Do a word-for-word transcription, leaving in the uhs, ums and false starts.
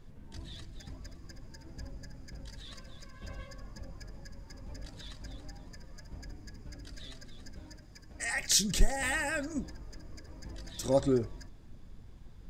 Action Cam! Trottel.